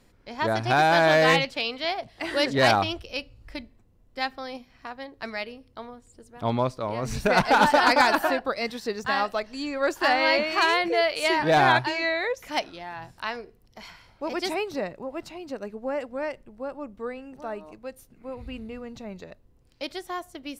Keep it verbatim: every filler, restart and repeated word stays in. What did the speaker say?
It has yeah, to take hey. a special guy to change it, which yeah. I think it could definitely happen. I'm ready. Almost as well. Almost, almost. Yeah. I got super interested just now. I, I was like, you were saying. I'm like, kind of, yeah. yeah. Half years. Cut, yeah. I'm. What would just, change it? What would change it? Like, what, what, what would bring, well, like, what's, what would be new and change it? It just has to be